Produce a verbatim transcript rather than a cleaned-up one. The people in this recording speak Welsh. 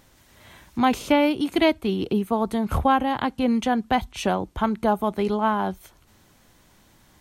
Mae lle i gredu ei fod yn chwarae ag injan betrol pan gafodd ei ladd.